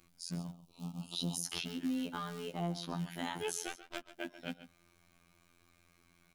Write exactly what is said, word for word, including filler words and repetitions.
So, just keep me on the edge like that.